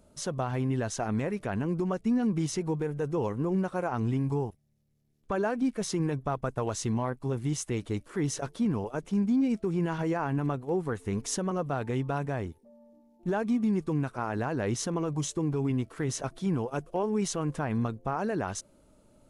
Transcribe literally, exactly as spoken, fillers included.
sa bahay nila sa Amerika nang dumating ang bise-gobernador noong nakaraang linggo. Palagi kasing nagpapatawa si Mark Leviste kay Kris Aquino at hindi niya ito hinahayaan na mag-overthink sa mga bagay-bagay. Lagi din itong nakaalalay sa mga gustong gawin ni Kris Aquino at always on time magpaalala